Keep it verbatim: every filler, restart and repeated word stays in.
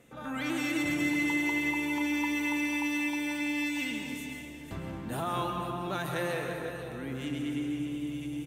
Breathe down my head. Breathe.